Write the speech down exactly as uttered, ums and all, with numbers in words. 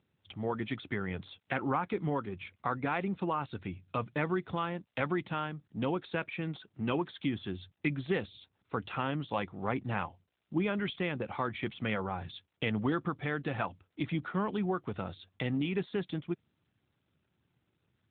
mortgage experience. At Rocket Mortgage, our guiding philosophy of every client, every time, no exceptions, no excuses, exists for times like right now. We understand that hardships may arise, and we're prepared to help. If you currently work with us and need assistance with